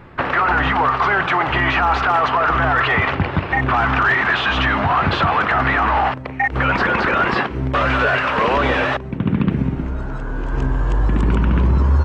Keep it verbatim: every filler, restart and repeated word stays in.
Gunner, you are cleared to engage hostiles by the barricade. five three, this is two one. Solid copy on all. Guns, guns, guns. Roger that. Rolling in.